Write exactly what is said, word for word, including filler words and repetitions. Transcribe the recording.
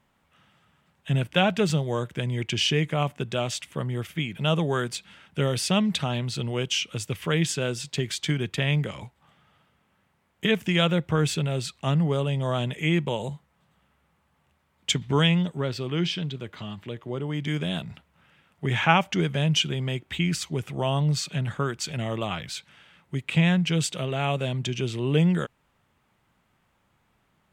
And if that doesn't work, then you're to shake off the dust from your feet. In other words, there are some times in which, as the phrase says, it takes two to tango. If the other person is unwilling or unable to bring resolution to the conflict, what do we do then? We have to eventually make peace with wrongs and hurts in our lives. We can't just allow them to just linger.